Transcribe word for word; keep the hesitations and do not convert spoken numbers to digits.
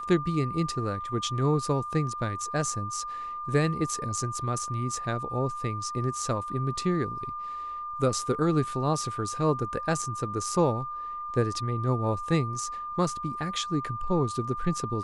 If there be an intellect which knows all things by its essence, then its essence must needs have all things in itself immaterially. Thus the early philosophers held that the essence of the soul, that it may know all things, must be actually composed of the principles